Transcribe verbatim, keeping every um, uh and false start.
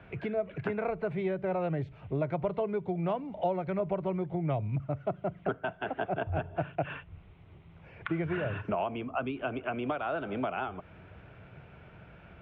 Quina, quina ratafia t'agrada més? La que porta el meu cognom o la que no porta el meu cognom? Digues, digues. No, a mi a mi, a mi, a mi m'agraden, a mi m'agraden.